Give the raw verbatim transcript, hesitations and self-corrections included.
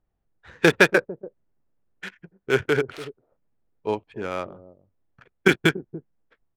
Of Of ya. ya.